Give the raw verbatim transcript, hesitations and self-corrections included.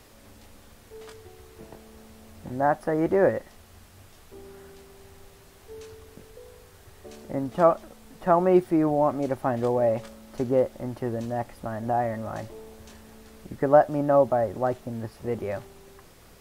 And that's how you do it. And tell, tell me if you want me to find a way to get into the next mine, the iron mine. You could let me know by liking this video.